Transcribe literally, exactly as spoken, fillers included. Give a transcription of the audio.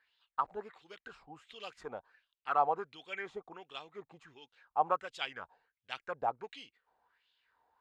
আপনাকে খুব একটা সুস্থ লাগছে না। আর আমাদের দোকানে এসে কোনো গ্রাহকের কিছু হোক আমরা তা চাই না। ডাক্তার ডাকবো কি?